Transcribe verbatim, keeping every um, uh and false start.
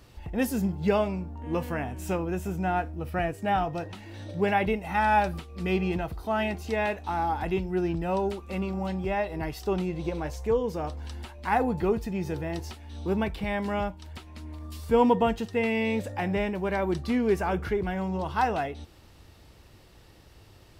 And this is young LaFrance, so this is not LaFrance now, but when I didn't have maybe enough clients yet, uh, I didn't really know anyone yet, and I still needed to get my skills up, I would go to these events with my camera, film a bunch of things, and then what I would do is I would create my own little highlight.